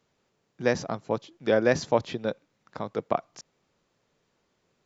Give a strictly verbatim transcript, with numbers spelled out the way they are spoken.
less unfortunate their less fortunate counterparts